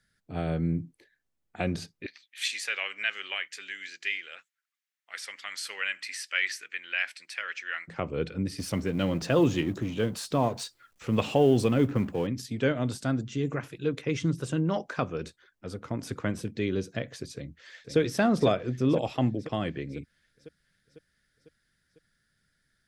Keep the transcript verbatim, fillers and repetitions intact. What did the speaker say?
Um, and it, she said, I would never like to lose a dealer. I sometimes saw an empty space that had been left and territory uncovered. And this is something that no one tells you because you don't start from the holes and open points. You don't understand the geographic locations that are not covered as a consequence of dealers exiting. So it sounds like there's a lot of humble pie being eaten.